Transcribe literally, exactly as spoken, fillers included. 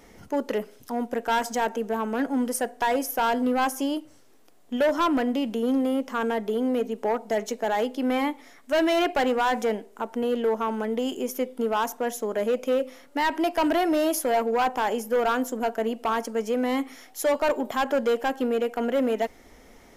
पुत्र ओम प्रकाश जाति ब्राह्मण, उम्र सत्ताईस साल, निवासी लोहा मंडी डींग ने थाना डींग में रिपोर्ट दर्ज कराई कि मैं व मेरे परिवारजन अपने लोहा मंडी स्थित निवास पर सो रहे थे। मैं अपने कमरे में सोया हुआ था। इस दौरान सुबह करीब पाँच बजे मैं सोकर उठा तो देखा कि मेरे कमरे में